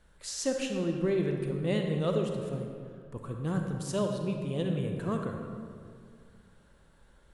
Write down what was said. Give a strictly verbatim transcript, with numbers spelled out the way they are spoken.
exceptionally brave in commanding others to fight, but could not themselves meet the enemy and conquer.